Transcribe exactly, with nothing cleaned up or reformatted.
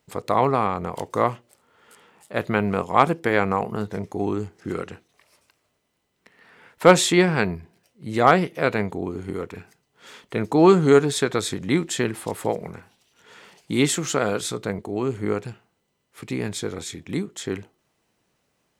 for daglejerne og gør, at man med rette bærer navnet den gode hyrde. Først siger han, jeg er den gode hyrde. Den gode hyrde sætter sit liv til for fårene. Jesus er altså den gode hyrde, fordi han sætter sit liv til